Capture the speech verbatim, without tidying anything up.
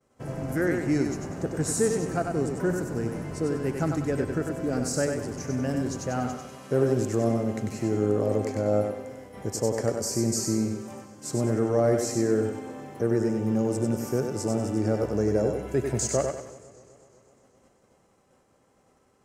Very huge. To precision cut those perfectly so that they come together perfectly on site was a tremendous challenge. Everything's drawn on a computer, AutoCAD. It's all cut in C N C. So when it arrives here, everything we know is going to fit as long as we have it laid out. They construct